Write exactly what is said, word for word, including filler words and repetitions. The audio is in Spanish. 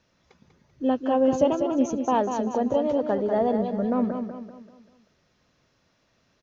La cabecera municipal se encuentra en la localidad del mismo nombre.